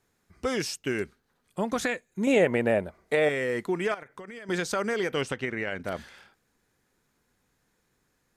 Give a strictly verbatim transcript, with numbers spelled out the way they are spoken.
Pystyy. Onko se Nieminen? Ei, kun Jarkko Niemisessä on neljätoista kirjainta.